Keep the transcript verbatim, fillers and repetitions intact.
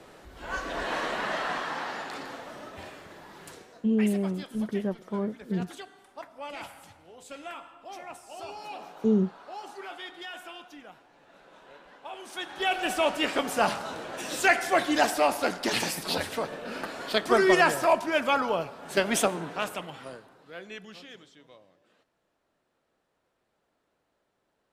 Et on peut apprendre. Hop, voilà. Oh, celle-là. Oh, oh, oh, vous l'avez bien senti, là. Oh, vous faites bien de les sentir comme ça. Chaque fois qu'il la sent, c'est une catastrophe. Chaque fois. Chaque fois, plus il la sent, plus elle va loin. Service à vous. Ah, c'est à moi. Ouais. Vous avez le nez bouché, monsieur. Bon.